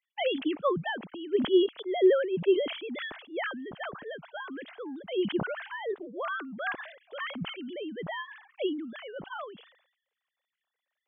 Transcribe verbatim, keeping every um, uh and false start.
ꯑꯩꯒꯤ ꯄꯥꯎꯇꯥꯛ ꯄꯤꯕꯒꯤ ꯂꯂꯣꯟ-ꯏꯇꯤꯛ ꯑꯁꯤꯗ ꯌꯥꯝꯅ ꯆꯥꯎꯈꯠꯂꯛꯄ ꯑꯃꯁꯨꯡ ꯑꯩꯒꯤ ꯄ꯭ꯔꯣꯐꯥꯏꯜ ꯋꯥꯡꯕ ꯀ꯭ꯂꯥꯏꯟꯠꯁꯤꯡ ꯂꯩꯕꯗ ꯑꯩ ꯅꯨꯡꯉꯥꯏꯕ ꯐꯥꯎꯏ꯫